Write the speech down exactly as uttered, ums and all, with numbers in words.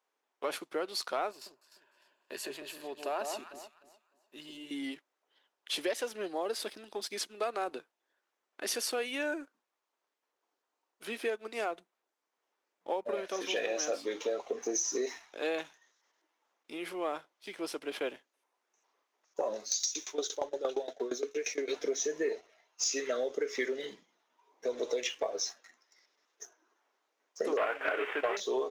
Eu acho que o pior dos casos é se a gente voltasse e tivesse as memórias, só que não conseguisse mudar nada. Aí você só ia viver agoniado. Ou aproveitar é, os bons momentos. Você já ia saber o que ia acontecer. É. E enjoar. O que, que você prefere? Bom, se fosse pra mudar alguma coisa, eu prefiro retroceder. Se não, eu prefiro um, ter um botão de pausa. Sei lá, cara, você passou,